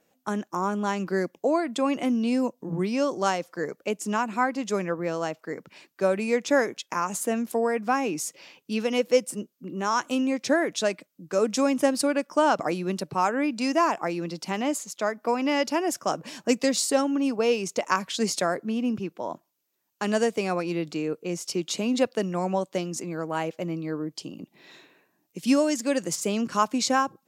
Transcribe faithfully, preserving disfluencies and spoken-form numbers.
an online group or join a new real life group. It's not hard to join a real life group. Go to your church, ask them for advice. Even if it's not in your church, like go join some sort of club. Are you into pottery? Do that. Are you into tennis? Start going to a tennis club. Like there's so many ways to actually start meeting people. Another thing I want you to do is to change up the normal things in your life and in your routine. If you always go to the same coffee shop,